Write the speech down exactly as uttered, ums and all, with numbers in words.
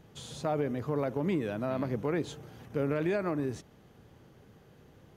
sabe mejor la comida, nada más que por eso. Pero en realidad no necesita.